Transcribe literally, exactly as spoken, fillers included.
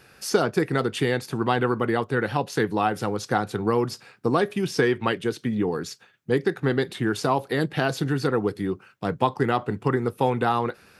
Let's uh, take another chance to remind everybody out there to help save lives on Wisconsin roads. The life you save might just be yours. Make the commitment to yourself and passengers that are with you by buckling up and putting the phone down.